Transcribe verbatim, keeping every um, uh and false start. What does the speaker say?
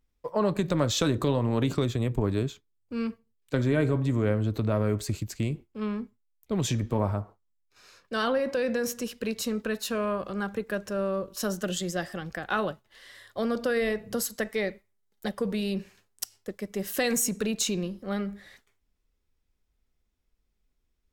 Ono, keď to máš všade kolónu, rýchlejšie nepôjdeš. Mm. Takže ja ich obdivujem, že to dávajú psychicky. Mm. To musíš byť povaha. No ale je to jeden z tých príčin, prečo napríklad sa zdrží záchranka. Ale ono to je, to sú také akoby také tie fancy príčiny. Len